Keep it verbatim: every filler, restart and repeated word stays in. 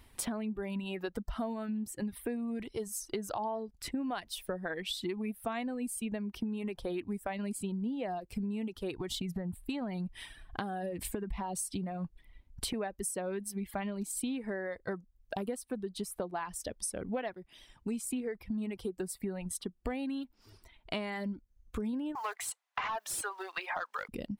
telling Brainy that the poems and the food is is all too much for her. She, we finally see them communicate. We finally see Nia communicate what she's been feeling uh, for the past, you know, two episodes. We finally see her, or I guess for the just the last episode, whatever. We see her communicate those feelings to Brainy, and Brainy looks absolutely heartbroken.